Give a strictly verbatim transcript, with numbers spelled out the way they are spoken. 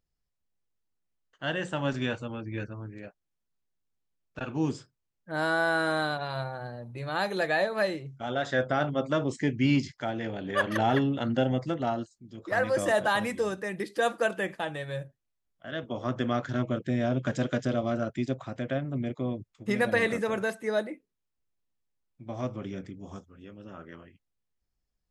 अरे समझ गया समझ गया समझ गया। तरबूज। हाँ, दिमाग लगाए भाई। काला शैतान मतलब उसके बीज काले वाले, और लाल अंदर मतलब लाल जो यार खाने वो का होता है, समझ शैतानी तो गया। होते हैं, डिस्टर्ब करते हैं खाने में। अरे बहुत दिमाग खराब करते हैं यार, कचर कचर आवाज आती है जब खाते टाइम, तो मेरे को थी थूकने ना का मन पहली करता है। जबरदस्ती वाली। बहुत बढ़िया थी, बहुत बढ़िया, मजा आ गया भाई।